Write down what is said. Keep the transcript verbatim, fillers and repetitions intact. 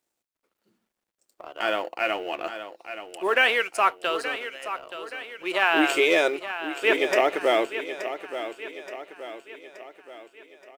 But I don't. I don't want to. I don't. I don't want. We're not here to talk Dozo. We're not here to talk Dozo. We have. We can. We, have, we, can, we can talk about. We can talk about. We can talk about. We can talk about. We can talk about.